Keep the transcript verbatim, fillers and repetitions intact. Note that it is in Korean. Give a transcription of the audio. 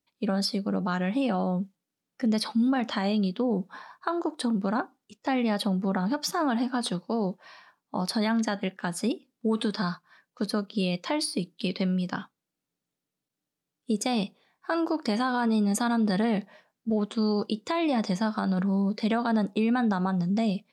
이런 식으로 말을 해요. 근데 정말 다행히도 한국 정부랑 이탈리아 정부랑 협상을 해 가지고 어 전향자들까지 모두 다 구조기에 탈 수 있게 됩니다. 이제 한국 대사관에 있는 사람들을 모두 이탈리아 대사관으로 데려가는 일만 남았는데